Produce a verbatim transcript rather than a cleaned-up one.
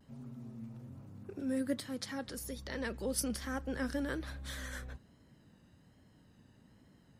Möge Teutates sich deiner großen Taten erinnern.